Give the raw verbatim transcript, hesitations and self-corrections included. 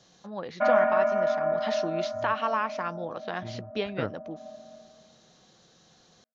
沙漠也是正儿八经的沙漠，它属于撒哈拉沙漠了，虽然是边缘的部分。